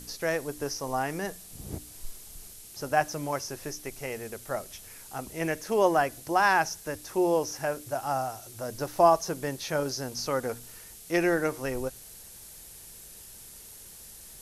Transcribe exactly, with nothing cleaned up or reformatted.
straight with this alignment. So that's a more sophisticated approach. Um, in a tool like BLAST, the tools have, the, uh, the defaults have been chosen sort of iteratively with